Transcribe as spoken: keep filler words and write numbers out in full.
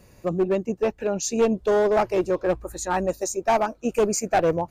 dos mil veintitrés, pero en sí en todo aquello que los profesionales necesitaban y que visitaremos